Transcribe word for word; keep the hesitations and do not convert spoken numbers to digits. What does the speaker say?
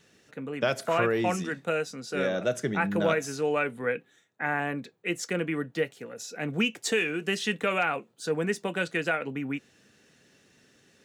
I can believe that's it. five hundred person server. Yeah, that's going to be HackerWise nuts. Is all over it. And it's going to be ridiculous. And week two, this should go out. So when this podcast goes out, it'll be week